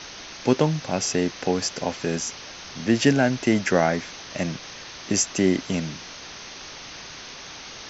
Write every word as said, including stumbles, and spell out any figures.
Potong Pasir Post Office, Vigilante Drive and Istay Inn.